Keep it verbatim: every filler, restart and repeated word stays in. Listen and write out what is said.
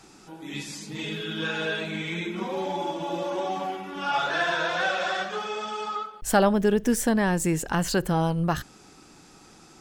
بسم الله نور على نور. سلام و درود دوستان عزیز، عصرتان بخیر.